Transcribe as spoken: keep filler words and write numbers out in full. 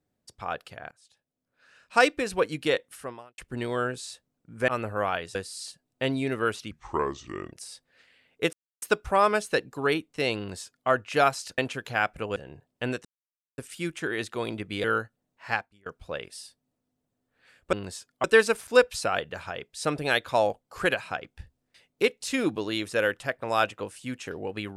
podcast. Hype is what you get from entrepreneurs on the horizon and university presidents. It's the promise that great things are just venture capital and that the future is going to be a better, happier place. But there's a flip side to hype, something I call criti-hype. It too believes that our technological future will be